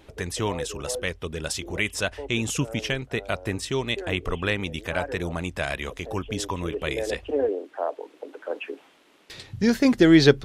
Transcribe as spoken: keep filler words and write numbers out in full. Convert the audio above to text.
Attenzione sull'aspetto della sicurezza e insufficiente attenzione ai problemi di carattere umanitario che colpiscono il paese. Do you think there is a